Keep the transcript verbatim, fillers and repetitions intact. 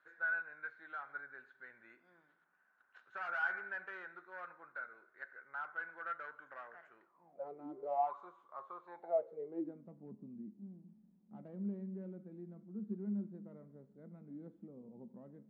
పాకిస్తాన్ ఇండస్ట్రీలో అందరికీ తెలిసిపోయింది. సో అది ఆగిందంటే ఎందుకో అనుకుంటారు, నా పైన కూడా డౌట్లు రావచ్చు. నాకు అసోసియేట్ గా వచ్చిన ఇమేజ్ అంతా పోతుంది. ఆ టైంలో ఏం చేయాలో తెలియనప్పుడు సిరివెన్నెల సీతారామ శాస్త్రి గారు నన్ను యూఎస్ లో ఒక ప్రాజెక్ట్